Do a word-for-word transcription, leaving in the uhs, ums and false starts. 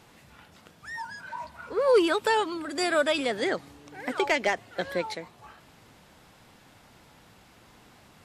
Uh, ele está a morder a orelha dele. I think I got a picture.